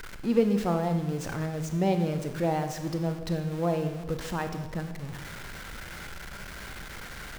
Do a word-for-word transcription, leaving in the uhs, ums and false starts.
Even if our enemies are as many as the grass, we do not turn away, but fight and conquer.